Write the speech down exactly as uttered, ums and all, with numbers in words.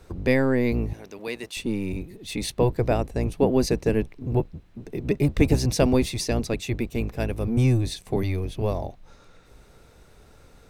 bearing, or the way that she she spoke about things? What was it that it, what, it, because in some ways she sounds like she became kind of a muse for you as well.